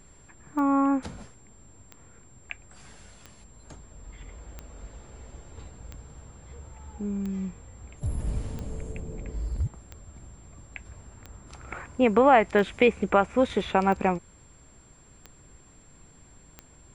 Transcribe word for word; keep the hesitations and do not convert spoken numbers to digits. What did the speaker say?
Uh, м- Не, бывает тоже песни послушаешь, она прям